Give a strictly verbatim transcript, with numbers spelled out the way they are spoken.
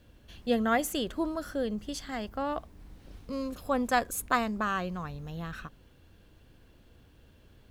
อย่างน้อยสี่ทุ่มเมื่อคืนพี่ชัยก็ควรจะสแตนบายหน่อยไหมอะค่ะ